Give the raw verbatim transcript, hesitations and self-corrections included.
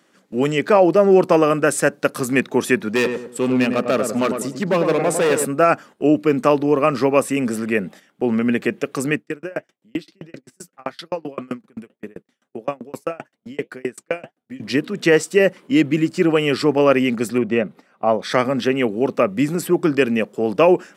он екі аудан орталығында сәтті қызмет көрсетуде. Сонымен қатар Smart City бағдарламасы аясында Open Талдықорған жобасы енгізілген. Бұл мемлекеттік қызметтерді еш кедергісіз ашық алуға мүмкіндік береді. Оған қоса Е К С К бюджет участие и билетирование жобалары енгізілуде. Ал шағын және орта бизнес өкілдеріне қолдау